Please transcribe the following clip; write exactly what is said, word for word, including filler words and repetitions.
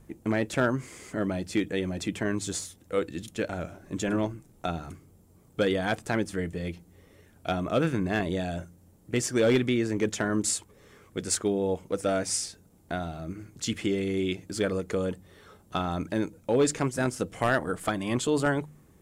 my term or my two uh, yeah, my two turns just uh, in general. Um, but yeah, at the time it's very big. Um, other than that, yeah, basically all you got to be is in good terms with the school, with us. Um, G P A has got to look good, um, and it always comes down to the part where financials aren't.